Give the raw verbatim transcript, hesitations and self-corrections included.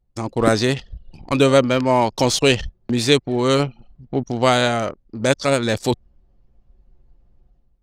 encourager. On devait même construire un musée pour eux, pour pouvoir mettre les photos.